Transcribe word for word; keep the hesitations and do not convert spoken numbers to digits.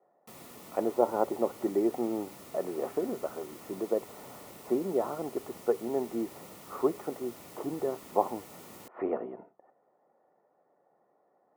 Eine Sache hatte ich noch gelesen, eine sehr schöne Sache, wie ich finde. Seit zehn Jahren gibt es bei Ihnen die Frequently Kinderwochenferien.